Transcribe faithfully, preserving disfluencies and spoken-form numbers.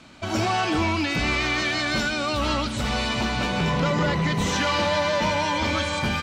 One who kneels, the record shows.